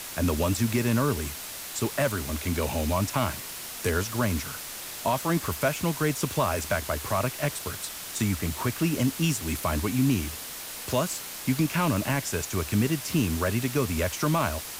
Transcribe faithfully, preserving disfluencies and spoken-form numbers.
and the ones who get in early so everyone can go home on time. There's Grainger, offering professional-grade supplies backed by product experts so you can quickly and easily find what you need. Plus, you can count on access to a committed team ready to go the extra mile